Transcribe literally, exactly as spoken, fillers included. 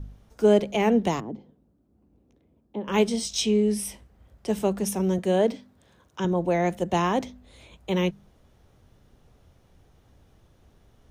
good and bad. And I just choose to focus on the good. I'm aware of the bad, and I